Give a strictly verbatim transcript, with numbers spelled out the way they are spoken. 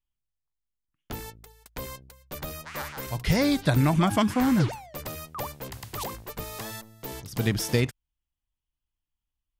Okay, dann nochmal von vorne. Das mit dem State